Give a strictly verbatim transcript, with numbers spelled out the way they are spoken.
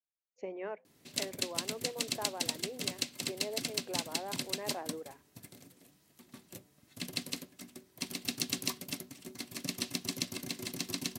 Señor, el ruano que montaba la niña tiene desenclavada una herradura.